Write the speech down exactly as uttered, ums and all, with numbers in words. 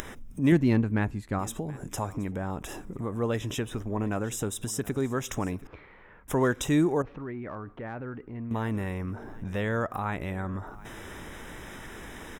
near the end of Matthew's gospel, talking about relationships with one another. So specifically verse twenty, for where two or three are gathered in my name, there I am